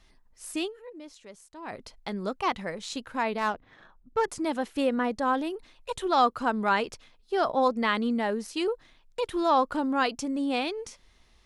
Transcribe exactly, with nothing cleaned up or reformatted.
Seeing her mistress start and look at her, she cried out, "But never fear, my darling. It will all come right. Your old Nanny knows you. It will all come right in the end."